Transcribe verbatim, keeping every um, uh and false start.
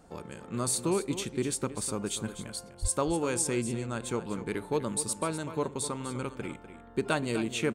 на сто и четыреста посадочных мест. Столовая соединена теплым переходом со спальным корпусом номер три. Питание лечебное.